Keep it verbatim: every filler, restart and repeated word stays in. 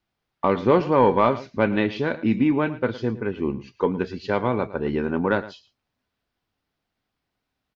Els dos baobabs van néixer i viuen per sempre junts, com desitjava la parella d'enamorats.